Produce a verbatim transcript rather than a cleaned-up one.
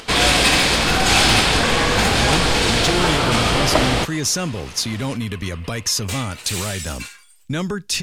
The majority of them are also pre-assembled, so you don't need to be a bike savant to ride them. Number two.